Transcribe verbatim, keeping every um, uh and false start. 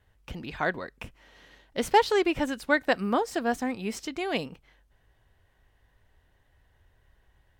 can be hard work, especially because it's work that most of us aren't used to doing.